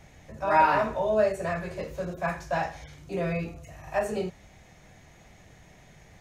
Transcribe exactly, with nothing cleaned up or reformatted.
Right. I'm always an advocate for the fact that, you know, as an